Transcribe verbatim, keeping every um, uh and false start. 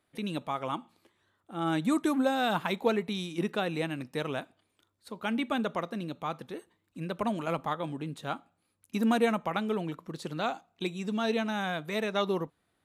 நீங்கள் பார்க்கலாம். யூடியூப்பில் ஹை குவாலிட்டி இருக்கா இல்லையான்னு எனக்கு தெரில. ஸோ கண்டிப்பாக இந்த படத்தை நீங்கள் பார்த்துட்டு இந்த படம் உங்களால் பார்க்க முடிஞ்சா, இது மாதிரியான படங்கள் உங்களுக்கு பிடிச்சிருந்தா, லைக் இது மாதிரியான வேறு ஏதாவது ஒரு